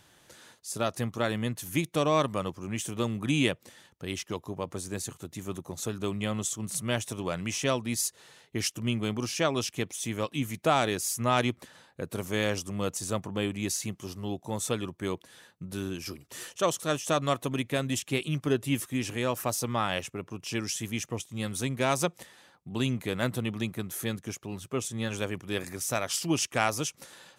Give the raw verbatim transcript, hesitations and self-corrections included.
Será temporariamente Viktor Orbán, o primeiro-ministro da Hungria, país que ocupa a presidência rotativa do Conselho da União no segundo semestre do ano. Michel disse este domingo em Bruxelas que é possível evitar esse cenário através de uma decisão por maioria simples no Conselho Europeu de junho. Já o secretário de Estado norte-americano diz que é imperativo que Israel faça mais para proteger os civis palestinianos em Gaza. Blinken, Antony Blinken defende que os palestinianos devem poder regressar às suas casas.